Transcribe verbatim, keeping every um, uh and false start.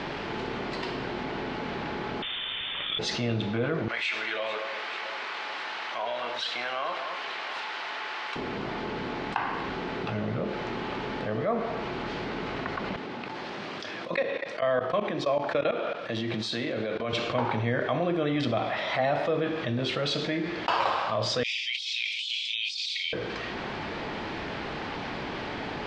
The skin's better. Make sure we get all, the, all of the skin off. There we go. There we go. Okay, our pumpkin's all cut up. As you can see, I've got a bunch of pumpkin here. I'm only going to use about half of it in this recipe. I'll say